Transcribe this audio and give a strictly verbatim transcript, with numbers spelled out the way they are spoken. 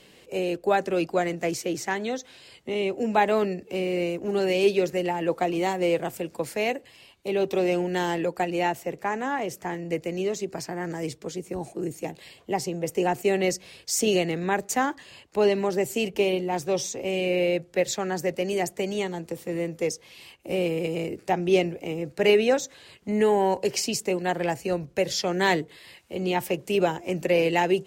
eh, cuatro y cuarenta y seis años, eh, un varón, eh, uno de ellos de la localidad de Rafelcofer, el otro de una localidad cercana, están detenidos y pasarán a disposición judicial. Las investigaciones siguen en marcha. Podemos decir que las dos eh, personas detenidas tenían antecedentes eh, también eh, previos. No existe una relación personal eh, ni afectiva entre la víctima